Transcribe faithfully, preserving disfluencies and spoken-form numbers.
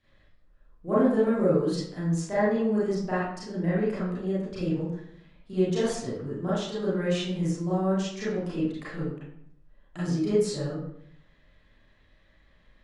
One of them arose, and standing with his back to the merry company at the table, he adjusted with much deliberation his large triple-caped coat. As he did so,